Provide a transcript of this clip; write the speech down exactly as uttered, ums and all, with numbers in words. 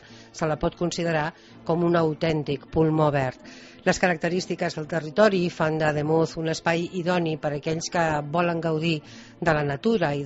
Se la pot considerar com un autèntic pulmó verd. Les característiques del territori fan de Ademuz un espai idoni per a aquells que volen gaudir de la natura i